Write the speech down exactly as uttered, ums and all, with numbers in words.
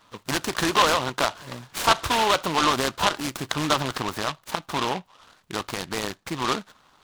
이렇게 긁어요. 그러니까 네. 사프 같은 걸로 내 팔 이렇게 긁는다 생각해 보세요. 사프로 이렇게 내 피부를